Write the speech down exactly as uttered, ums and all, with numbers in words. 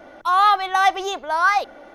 อ๋อไปเลยไปหยิบเลย